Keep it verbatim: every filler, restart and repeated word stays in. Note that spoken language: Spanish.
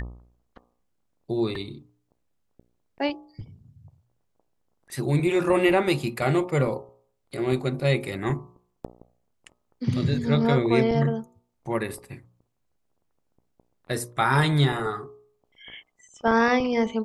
Uy, Ay, según yo el ron era mexicano, pero ya me doy cuenta de que no. Entonces no creo me que me voy a ir por, acuerdo. por este. España. España,